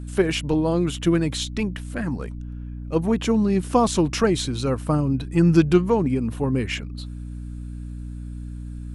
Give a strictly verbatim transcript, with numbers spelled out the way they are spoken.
fish belongs to an extinct family, of which only fossil traces are found in the Devonian formations.